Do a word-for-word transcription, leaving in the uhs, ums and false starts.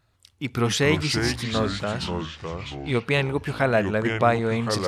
η προσέγγιση της κοινότητας, η οποία είναι λίγο πιο χαλαρή, δηλαδή πάει ο Angels